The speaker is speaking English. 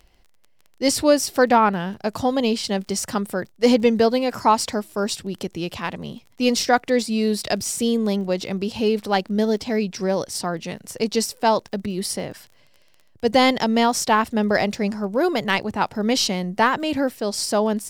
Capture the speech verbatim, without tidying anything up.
This was, for Donna, a culmination of discomfort that had been building across her first week at the academy. The instructors used obscene language and behaved like military drill sergeants. It just felt abusive. But then a male staff member entering her room at night without permission, that made her feel so unsafe